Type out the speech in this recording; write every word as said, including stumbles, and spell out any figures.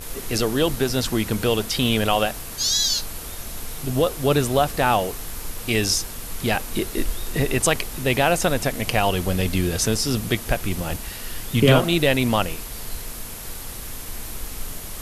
is a real business where you can build a team and all that. What what is left out is, yeah, it, it, it's like they got us on a technicality when they do this. And this is a big pet peeve of mine. You yeah. don't need any money.